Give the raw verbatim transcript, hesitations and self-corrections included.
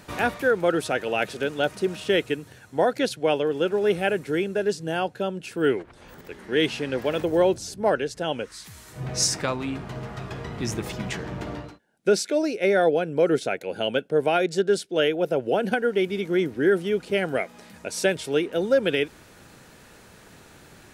After a motorcycle accident left him shaken, Marcus Weller literally had a dream that has now come true. The creation of one of the world's smartest helmets. Scully is the future. The Scully A R one motorcycle helmet provides a display with a one hundred eighty degree rear view camera, essentially eliminating